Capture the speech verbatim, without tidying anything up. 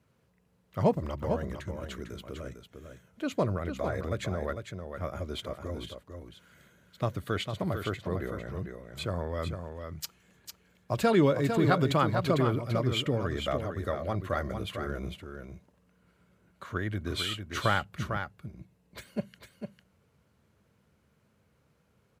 I hope I'm not boring you too much with this, but I just want to run it by and let you know what, how, how this stuff goes. It's not the first, it's not my first rodeo. So, um, I'll tell you, if we have the time, I'll tell you another story about how we got one prime minister and created this trap, trap.